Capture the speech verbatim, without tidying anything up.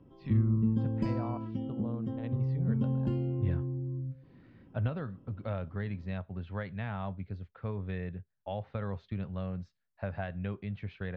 to to pay off the loan any sooner than that. Yeah. Another uh, great example is right now, because of COVID, all federal student loans have had no interest rate